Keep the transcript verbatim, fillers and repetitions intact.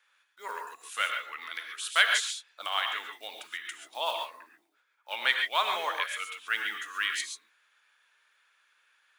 You're a good fellow in many respects, and I don't want to be too hard on you. I'll make one more effort to bring you to reason.